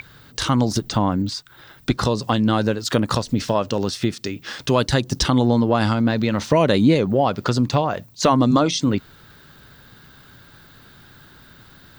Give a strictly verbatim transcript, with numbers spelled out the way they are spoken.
tunnels at times because I know that it's going to cost me five dollars fifty. Do I take the tunnel on the way home maybe on a Friday? Yeah. Why? Because I'm tired. So I'm emotionally